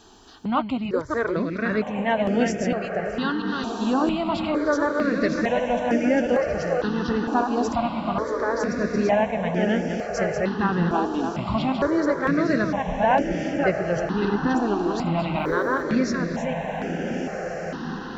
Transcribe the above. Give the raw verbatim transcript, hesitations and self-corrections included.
No ha querido hacerlo, ha declinado nuestra invitación y hoy hemos querido hablar del tercero de los candidatos, José Antonio Pérez Tapias, para que conozcas esta trillada que mañana se enfrenta a debate. José Antonio es decano de la Facultad de Filosofía y Letras de la Universidad de Granada y es